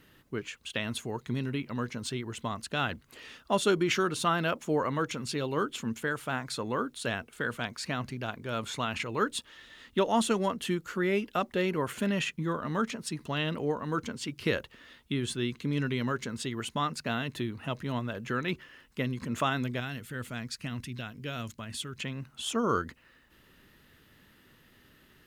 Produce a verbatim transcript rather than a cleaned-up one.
which stands for Community Emergency Response Guide. Also, be sure to sign up for emergency alerts from Fairfax Alerts at fairfax county dot gov slash alerts. You'll also want to create, update, or finish your emergency plan or emergency kit. Use the Community Emergency Response Guide to help you on that journey. Again, you can find the guide at fairfax county dot gov by searching S E R G.